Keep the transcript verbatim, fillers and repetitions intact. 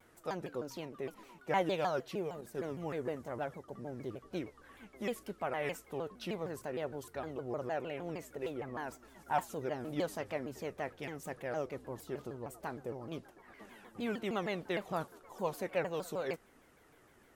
bastante consciente que ha llegado Chivas a hacer un muy buen trabajo como un directivo. Y es que para esto Chivas estaría buscando bordarle una estrella más a su grandiosa camiseta que han sacado, que por cierto es bastante bonita. Y últimamente Juan José Cardoso es